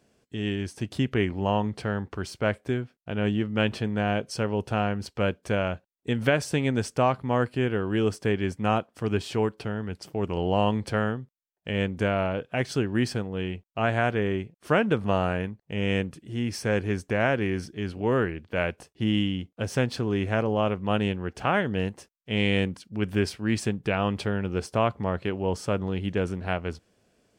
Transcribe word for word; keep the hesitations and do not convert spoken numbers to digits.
is to keep a long-term perspective. I know you've mentioned that several times, but uh, investing in the stock market or real estate is not for the short term, it's for the long term. And uh, actually recently, I had a friend of mine, and he said his dad is is worried that he essentially had a lot of money in retirement, and with this recent downturn of the stock market, well, suddenly he doesn't have as